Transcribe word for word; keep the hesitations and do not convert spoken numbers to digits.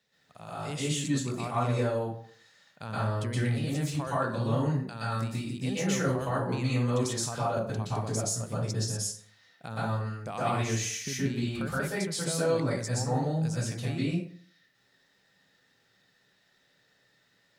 uh, issues with the audio uh, during the interview part alone. Um, the, the intro part where me and Mo just caught up and talked about some funny business. Um, the audio should be perfect or so, like as normal as it can be.